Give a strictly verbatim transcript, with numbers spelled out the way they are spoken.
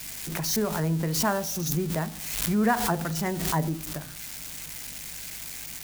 l'explicació a la interessada susdita lliura al present edicte.